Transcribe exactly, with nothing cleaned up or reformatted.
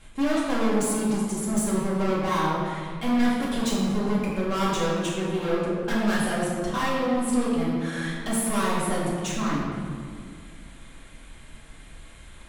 The old fellow received his dismissal with a low bow, and left the kitchen with a look at the lodger which revealed, unless I was entirely mistaken, a sly sense of triumph.